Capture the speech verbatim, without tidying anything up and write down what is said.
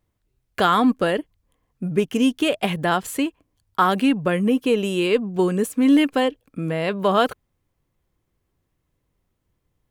کام پر بِکری کے اہداف سے آگے بڑھنے کے لیے بونس ملنے پر میں بہت